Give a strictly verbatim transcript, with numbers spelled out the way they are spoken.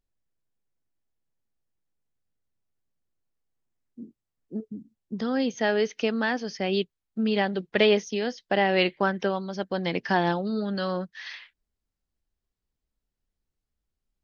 No, y sabes qué más, o sea, ir mirando precios para ver cuánto vamos a poner cada uno.